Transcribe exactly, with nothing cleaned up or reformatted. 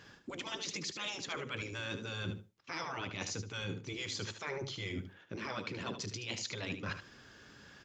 Would you mind just explaining to everybody the, the power, I guess, of the, the use of thank you and how it can help to de-escalate that?